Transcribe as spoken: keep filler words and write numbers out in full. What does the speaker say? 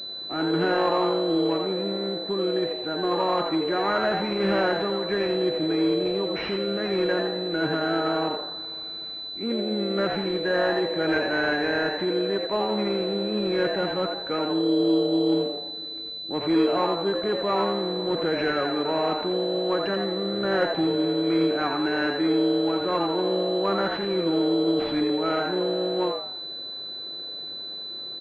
أنهارا ومن كل الثمرات جعل فيها زوجين اثنين يغشي الليل النهار إن في ذلك لآيات لقوم يتفكرون. وفي الأرض قطع متجاورات وجنات من أعناب وزرع ونخيل صنوان